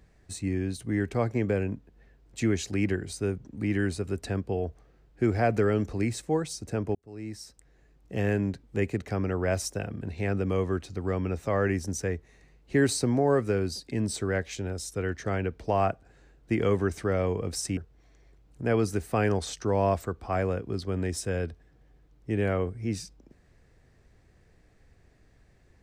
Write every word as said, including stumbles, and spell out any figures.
used, we are talking about an Jewish leaders, the leaders of the temple, who had their own police force, the temple police, and they could come and arrest them and hand them over to the Roman authorities and say, here's some more of those insurrectionists that are trying to plot the overthrow of Caesar. And that was the final straw for Pilate, was when they said, you know, he's